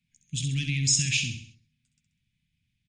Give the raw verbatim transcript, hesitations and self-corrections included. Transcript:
was already in session.